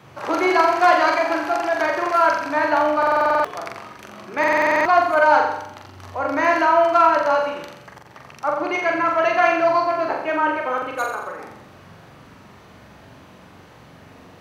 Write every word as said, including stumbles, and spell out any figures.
खुद ही जाऊंगा, जाके संसद में बैठूंगा, मैं लाऊंगा मैं स्वराज और मैं लाऊंगा आजादी। अब खुद ही करना पड़ेगा, इन लोगों को तो धक्के मार के बाहर निकालना पड़ेगा।